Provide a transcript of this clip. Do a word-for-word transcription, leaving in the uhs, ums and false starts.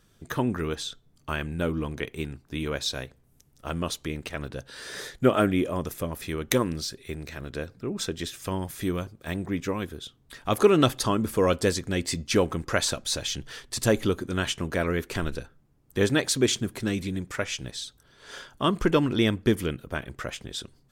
Incongruous, I am no longer in the U S A. I must be in Canada. Not only are there far fewer guns in Canada, there are also just far fewer angry drivers. I've got enough time before our designated jog and press-up session to take a look at the National Gallery of Canada. There's an exhibition of Canadian Impressionists. I'm predominantly ambivalent about Impressionism.